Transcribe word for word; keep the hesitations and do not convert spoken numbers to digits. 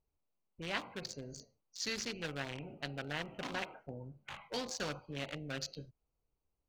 The actresses Suzy Lorraine and Melantha Blackthorne also appear in most of